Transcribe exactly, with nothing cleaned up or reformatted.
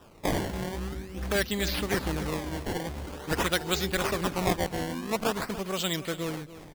To jakim jest człowiekiem, bo jak się tak bezinteresownie pomawia, to naprawdę jestem pod wrażeniem tego i